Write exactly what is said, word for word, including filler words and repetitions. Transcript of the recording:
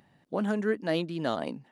one hundred ninety-nine.